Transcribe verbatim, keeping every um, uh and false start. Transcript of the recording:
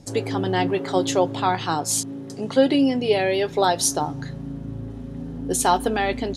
has become an agricultural powerhouse, including in the area of livestock. The South American